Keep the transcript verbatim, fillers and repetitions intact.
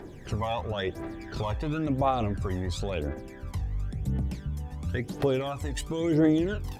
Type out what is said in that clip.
ultraviolet light collected in the bottom for use later. Take the plate off the exposure unit.